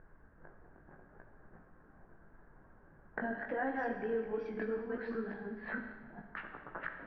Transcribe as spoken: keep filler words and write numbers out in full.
Когда тебе будет грустно,